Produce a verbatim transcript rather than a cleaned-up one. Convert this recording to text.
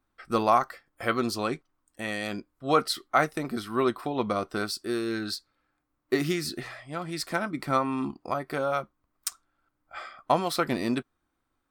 the lock, Heaven's Lake. And what's I think is really cool about this is he's, you know, he's kind of become like a, almost like an independent